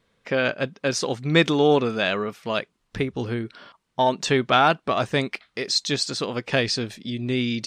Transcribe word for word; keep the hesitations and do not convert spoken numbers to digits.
a, a, a sort of middle order there of like people who aren't too bad, but I think it's just a sort of a case of you need